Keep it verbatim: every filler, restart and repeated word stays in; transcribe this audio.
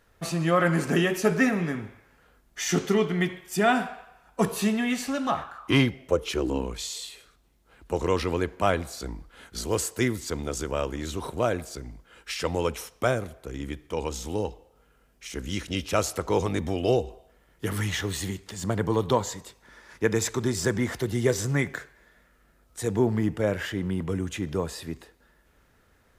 Сеньоре, не здається дивним, що труд митця оцінює слимак. І почалось. Погрожували пальцем, злостивцем називали і зухвальцем, що молодь вперта і від того зло, що в їхній час такого не було. Я вийшов звідти, з мене було досить. Я десь кудись забіг, тоді я зник. Це був мій перший, мій болючий досвід.